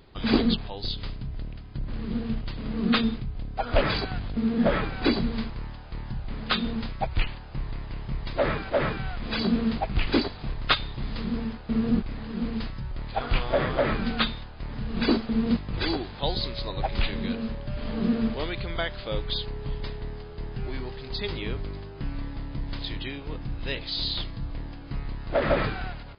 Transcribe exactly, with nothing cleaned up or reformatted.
It's pulsing. Ooh, pulsing's not looking too good. When we come back, folks, we will continue to do this.